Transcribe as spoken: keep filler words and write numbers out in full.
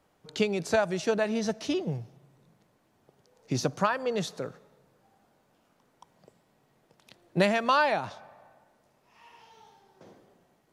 king itself, it shows that he's a king. He's a prime minister. Nehemiah,